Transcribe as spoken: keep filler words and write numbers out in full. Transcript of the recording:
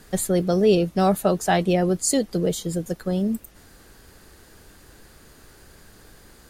honestly believed Norfolk's idea would suit the wishes of the Queen.